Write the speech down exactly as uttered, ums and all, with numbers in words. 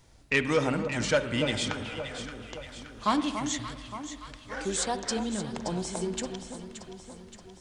Ebru Hanım, Kürşat Bey'in eşidir. Hangi Kürşat? Kürşat Ceminoğlu. Onu sizin çok...